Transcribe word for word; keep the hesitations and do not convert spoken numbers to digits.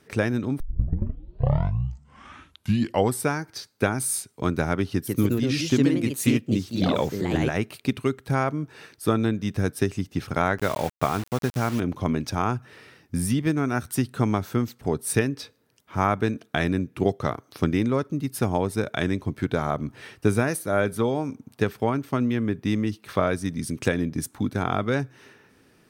kleinen Umfrage, die aussagt, dass, und da habe ich jetzt, jetzt nur, nur die, die Stimmen, Stimmen gezählt, nicht die auf Like. Like gedrückt haben, sondern die tatsächlich die Frage auch beantwortet haben im Kommentar. siebenundachtzig Komma fünf Prozent haben einen Drucker von den Leuten, die zu Hause einen Computer haben. Das heißt also, der Freund von mir, mit dem ich quasi diesen kleinen Disput habe,